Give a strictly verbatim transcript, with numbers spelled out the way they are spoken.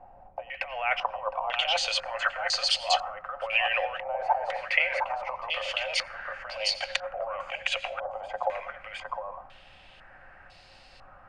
The Utah Lax Report podcast is sponsored by Group. Whether you're an organized high school team, a casual group of friends, please pick up or a big support Booster Club. Booster Club.